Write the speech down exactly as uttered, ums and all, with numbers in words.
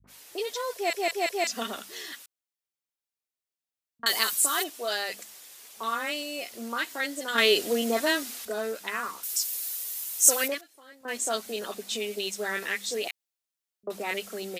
in a childcare centre. But outside of work, I, my friends and I, we never go out. So I never find myself in opportunities where I'm actually organically